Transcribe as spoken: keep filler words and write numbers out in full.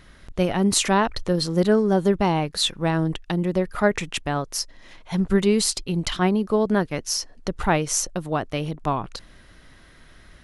They unstrapped those little leather bags round under their cartridge belts and produced in tiny gold nuggets the price of what they had bought.